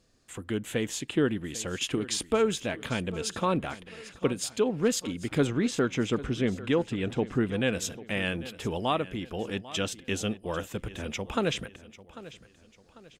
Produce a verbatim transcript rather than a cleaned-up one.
for good faith security research to expose that kind of misconduct, but it's still risky because researchers are presumed guilty until proven innocent, and to a lot of people, it just isn't worth the potential punishment.